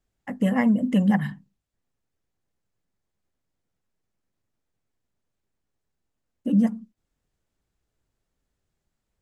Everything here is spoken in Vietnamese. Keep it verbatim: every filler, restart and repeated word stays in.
À, tiếng Anh lẫn tiếng Nhật à? Tiếng Nhật.